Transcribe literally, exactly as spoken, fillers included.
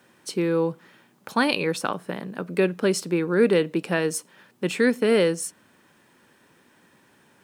to plant yourself in, a good place to be rooted, because the truth is